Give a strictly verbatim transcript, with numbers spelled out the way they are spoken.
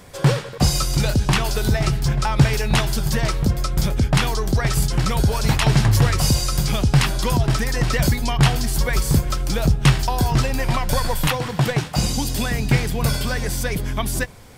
Look, no delay, I made a note today. Know the race, nobody owe you trace. God did it, that be my only space. Look, all in it, my brother throw the bait. Who's playing games, wanna play it safe? I'm saying